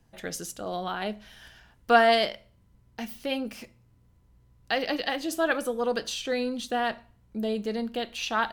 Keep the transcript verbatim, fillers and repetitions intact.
actress is still alive. But I think I, I, I just thought it was a little bit strange that they didn't get shot